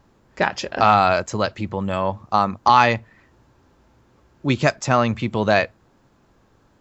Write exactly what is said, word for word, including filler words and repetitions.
Gotcha. Uh, to let people know. Um, I, we kept telling people that